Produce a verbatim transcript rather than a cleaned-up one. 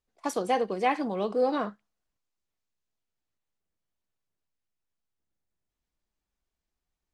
他所在的国家是摩洛哥吗？